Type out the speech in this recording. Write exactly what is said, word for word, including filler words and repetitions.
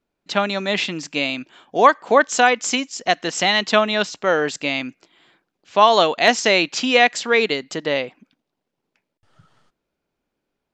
Antonio Missions game, or courtside seats at the San Antonio Spurs game. Follow S A T X Rated today.